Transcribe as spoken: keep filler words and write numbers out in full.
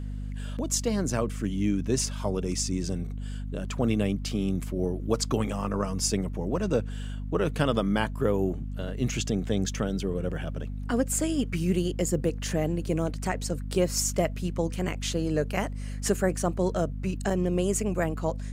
What stands out for you this holiday season, uh, twenty nineteen, for what's going on around Singapore? What are the what are kind of the macro uh, interesting things, trends, or whatever happening? I would say beauty is a big trend. You know, the types of gifts that people can actually look at. So, for example, a be- an amazing brand called